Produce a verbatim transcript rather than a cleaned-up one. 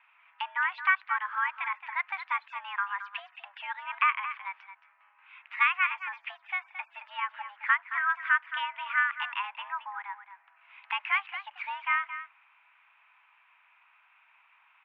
In Neustadt wurde heute das dritte stationäre Hospiz in Thüringen eröffnet. Träger des Hospizes ist die Diakonie Krankenhaushaus GmbH in Elbingerode. Der kirchliche Träger